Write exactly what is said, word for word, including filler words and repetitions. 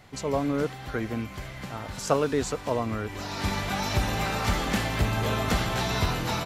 along the route, or even uh, facilities along the route.